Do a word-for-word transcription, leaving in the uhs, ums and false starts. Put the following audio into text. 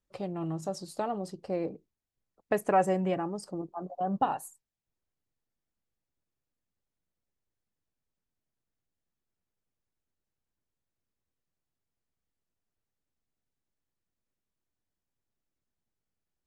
que no nos asustáramos y que pues trascendiéramos como también en paz.